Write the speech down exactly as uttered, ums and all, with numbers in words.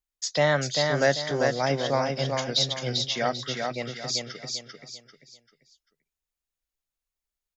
Stamps led to a lifelong interest in geography and history.